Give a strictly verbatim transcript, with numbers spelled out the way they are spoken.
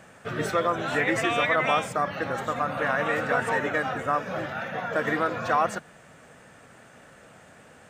इस वक्त हम जेडीसी ज़फ़राबाद साहब के दस्तरखान पे आए हुए हैं, जहाँ शहरी का इंतज़ाम तकरीबन चार से